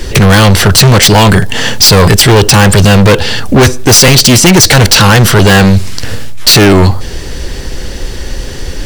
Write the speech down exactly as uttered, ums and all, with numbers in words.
around for too much longer. So it's really time for them. But with the Saints, do you think it's kind of time for them to